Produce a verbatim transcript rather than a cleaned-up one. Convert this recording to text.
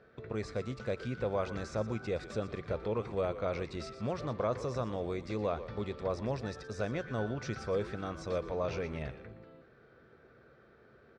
происходить какие-то важные события, в центре которых вы окажетесь. Можно браться за новые дела. Будет возможность заметно улучшить свое финансовое положение.